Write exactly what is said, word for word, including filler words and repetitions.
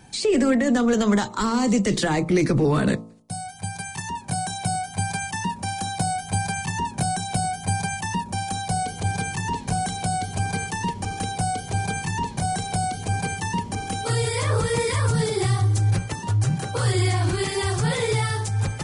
ഇതുകൊണ്ട് നമ്മൾ നമ്മുടെ ആദ്യത്തെ ട്രാക്കിലേക്ക് പോവാണ്.